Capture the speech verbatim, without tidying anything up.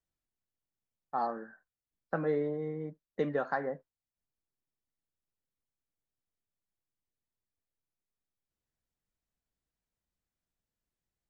Ờ, sao mày tìm được hay vậy?